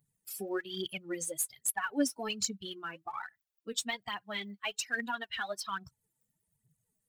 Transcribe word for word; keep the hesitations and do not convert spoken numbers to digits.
forty in resistance. That was going to be my bar, which meant that when I turned on a Peloton